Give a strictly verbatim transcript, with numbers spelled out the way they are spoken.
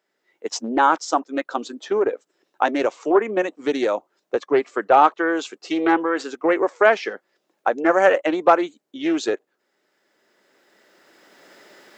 It's not something that comes intuitive. I made a forty minute video that's great for doctors, for team members. It's a great refresher. I've never had anybody use it